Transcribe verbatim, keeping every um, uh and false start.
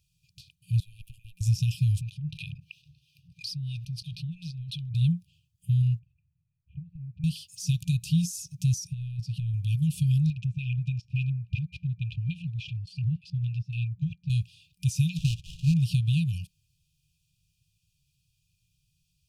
Also einfach dieser Sache auf den Grund gehen. Sie diskutieren das also mit ihm und vermutlich sagt der Thies, dass er sich in einen Werwolf verwandelt, dass er allerdings keinen Pakt mit dem Teufel geschlossen hat, sondern dass er ein guter, gesellschaftsfreundlicher Werwolf